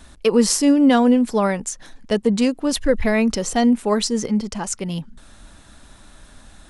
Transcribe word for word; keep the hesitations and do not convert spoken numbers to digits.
It was soon known in Florence that the Duke was preparing to send forces into Tuscany.